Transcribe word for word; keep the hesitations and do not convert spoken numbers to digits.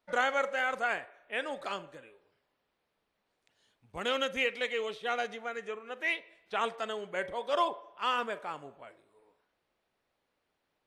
Driver તૈયાર થાય એનું કામ કર્યું. ભણ્યો નથી એટલે કે હોશિયાર જીવવાની જરૂર નથી, ચાલ તને હું બેઠો કરું, આ અમે કામ ઉપાડ્યું.